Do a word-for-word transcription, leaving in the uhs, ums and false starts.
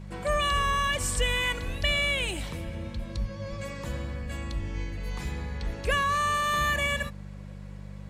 Christ in me, God in